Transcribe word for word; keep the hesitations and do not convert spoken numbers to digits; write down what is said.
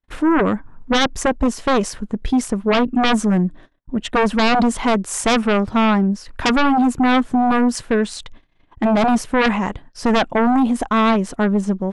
Four wraps up his face with a piece of white muslin, which goes round his head several times, covering his mouth and nose first, and then his forehead, so that only his eyes are visible.